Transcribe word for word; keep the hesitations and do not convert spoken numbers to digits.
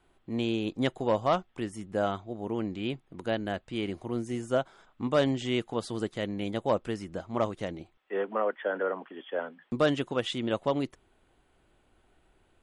ni nyakubahwa perezida w'u Burundi bwana Pierre Nkurunziza. Mbanje kubasuhuza cyane nyakubahwa perezida, muraho cyane. Yego muraho cyane, baramukije cyane. Mbanje kubashimira kwa mwita